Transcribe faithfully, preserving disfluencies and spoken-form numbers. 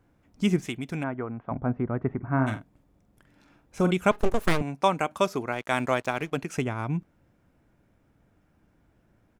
ยี่สิบสี่มิถุนายนสองพันสี่ร้อยเจ็ดสิบห้าสวัสดีครับคุณผู้ฟังต้อนรับเข้าสู่รายการรอยจารึกบันทึกสยาม